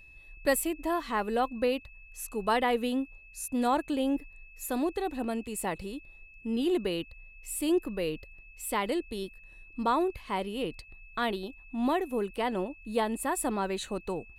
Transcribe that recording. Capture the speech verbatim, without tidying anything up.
प्रसिद्ध हॅवलॉक बेट scuba diving, snorkelling, समुद्रभ्रमंतीसाठी नील बेट, sink बेट, saddle पीक, mount Harriet आणि mud volcano यांचा समावेश होतो.